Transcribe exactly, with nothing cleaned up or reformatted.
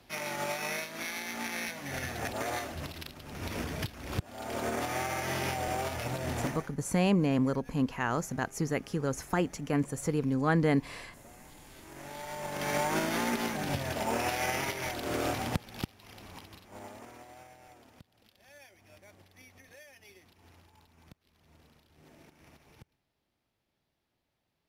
It's a book of the same name, Little Pink House, about Suzette Kilo's fight against the city of New London.